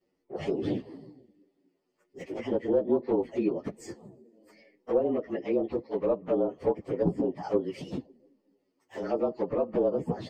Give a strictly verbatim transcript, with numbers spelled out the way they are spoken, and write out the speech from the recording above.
وحيجي، لكن احنا كمان بنطلبه في أي وقت. أو يومك من الأيام تطلب ربنا في وقت بس أنت عاوز فيه. أنا عاوز أطلب ربنا بس عشان